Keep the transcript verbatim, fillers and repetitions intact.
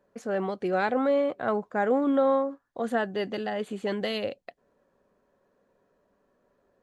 eso de motivarme a buscar uno, o sea, desde la decisión de